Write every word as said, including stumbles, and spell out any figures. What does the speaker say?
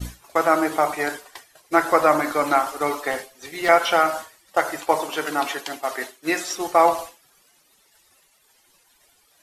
Wkładamy papier, nakładamy go na rolkę zwijacza w taki sposób, żeby nam się ten papier nie zsuwał.